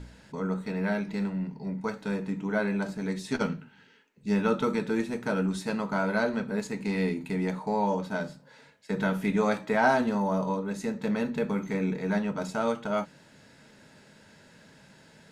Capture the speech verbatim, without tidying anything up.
por lo general tiene un, un puesto de titular en la selección. Y el otro que tú dices, claro, Luciano Cabral, me parece que, que viajó, o sea, se transfirió este año o, o recientemente, porque el, el año pasado estaba